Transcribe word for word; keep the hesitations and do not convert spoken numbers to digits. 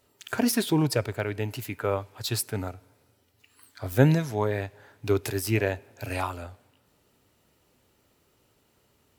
Care este soluția pe care o identifică acest tânăr? Avem nevoie de o trezire reală.